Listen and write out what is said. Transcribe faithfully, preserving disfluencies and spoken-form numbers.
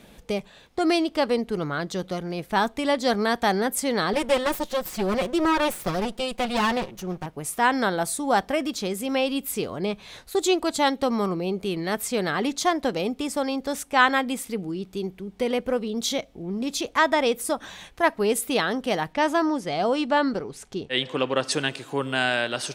Domenica ventuno maggio torna infatti la giornata nazionale dell'Associazione Dimore Storiche Italiane, giunta quest'anno alla sua tredicesima edizione. Su cinquecento monumenti nazionali, centoventi sono in Toscana, distribuiti in tutte le province, undici ad Arezzo, tra questi anche la Casa Museo Ivan Bruschi. In collaborazione anche con l'associazione